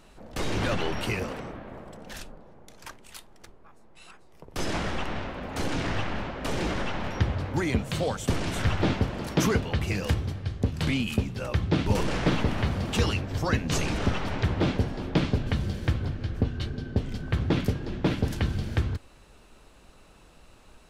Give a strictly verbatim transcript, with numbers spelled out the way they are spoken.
Double kill. Reinforcements. Triple kill. Be the bullet. Killing frenzy.